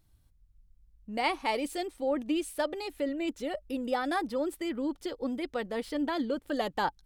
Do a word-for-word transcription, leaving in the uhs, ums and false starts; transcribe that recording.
में Harrison Ford दी सभनें फिल्में च इंडियाना जोन्स दे रूप च उं'दे प्रदर्शन दा लुत्फ लैता।